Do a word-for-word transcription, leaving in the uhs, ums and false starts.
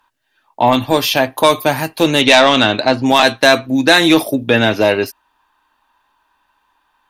آنها شکاک و حتی نگرانند از مودب بودن یا خوب به نظر رسیدن.